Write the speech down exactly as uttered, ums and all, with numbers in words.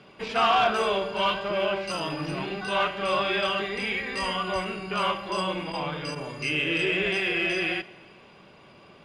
সারপথ সংকট অতি অনন্তময় হে